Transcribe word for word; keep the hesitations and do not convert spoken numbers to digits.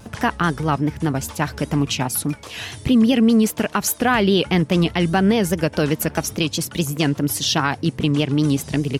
О главных новостях к этому часу. Премьер-министр Австралии Энтони Альбанезе готовится ко встрече с президентом США и премьер-министром Великобритании